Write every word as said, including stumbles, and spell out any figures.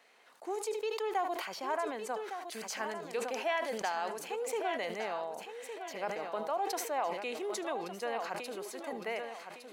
굳이 삐뚤다고 다시 하라면서 주차는 이렇게 해야 된다고 생색을 내네요. 제가 몇 번 떨어졌어야 어깨에 힘주며 운전을 가르쳐줬을 텐데